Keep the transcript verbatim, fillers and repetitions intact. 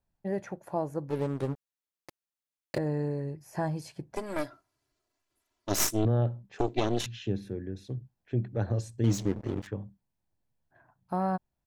de çok fazla bulundum. Ee, sen hiç gittin mi? Aslında çok yanlış kişiye söylüyorsun. Çünkü ben aslında İzmir'deyim şu an.